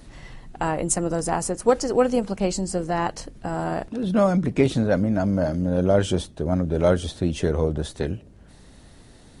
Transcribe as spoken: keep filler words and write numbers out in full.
uh, in some of those assets. What does, what are the implications of that? Uh, There's no implications. I mean, I'm, I'm the largest, one of the largest three shareholders still.